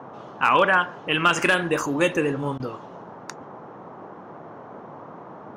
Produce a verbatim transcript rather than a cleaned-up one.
Ahora el más grande juguete del mundo.